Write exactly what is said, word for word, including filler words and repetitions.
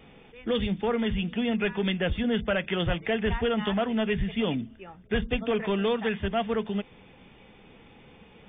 Los informes incluyen recomendaciones para que los alcaldes puedan tomar una decisión respecto al color del semáforo con